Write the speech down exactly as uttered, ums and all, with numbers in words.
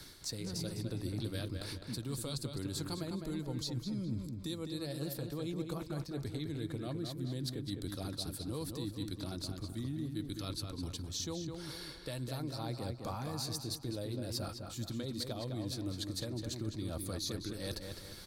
tage, og så ændrer det hele verden. Så det var første bølge. Så kom anden bølge, hvor man siger, hmm, det var det der adfærd, det var egentlig godt nok det der behavioral economics. Vi mennesker, vi er begrænset fornuftige, vi er begrænset på vilje, vi er begrænset på motivation. Der er en lang række af biases, der spiller ind, altså systematiske afvigelser, når vi skal tage nogle beslutninger, for eksempel at